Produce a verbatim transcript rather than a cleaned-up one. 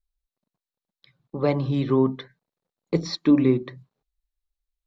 When he wrote It's Too Late!